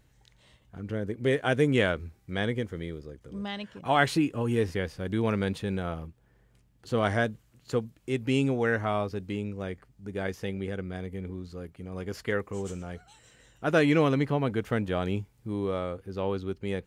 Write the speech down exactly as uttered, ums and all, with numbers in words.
I'm trying to think. But I think, yeah, Mannequin for me was like the... Mannequin. Oh, actually, oh, yes, yes. I do want to mention... Uh, so I had... So it being a warehouse, it being like the guy saying we had a mannequin who's like, you know, like a scarecrow with a knife. I thought, you know what, let me call my good friend Johnny, who uh, is always with me at